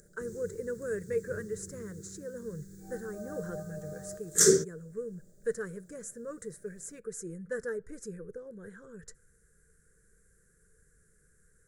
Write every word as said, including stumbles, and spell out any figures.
I would, in a word, make her understand, she alone, that I know how the murderer escaped from the Yellow Room, that I have guessed the motives for her secrecy, and that I pity her with all my heart.